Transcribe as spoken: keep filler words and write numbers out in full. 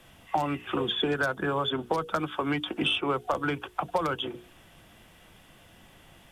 on to say that it was important for me to issue a public apology.